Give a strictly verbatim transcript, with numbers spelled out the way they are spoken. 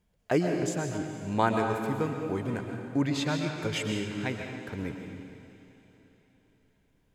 ꯑꯏꯪ ꯑꯁꯥꯒꯤ ꯃꯥꯟꯅꯕ ꯐꯤꯚꯝ ꯑꯣꯏꯕꯅ ꯑꯣꯗꯤꯁꯥꯒꯤ ꯀꯁꯃꯤꯔ ꯍꯥꯏꯅ ꯈꯪꯅꯩ꯫